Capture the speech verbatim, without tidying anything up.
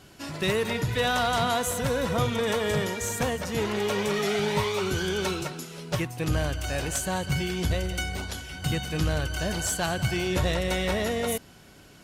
तेरी प्यास हमें सजनी कितना तरसाती है, कितना तरसाती है।